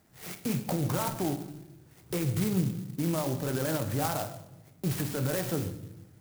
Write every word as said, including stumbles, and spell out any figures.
И когато един има определена вяра и се събере с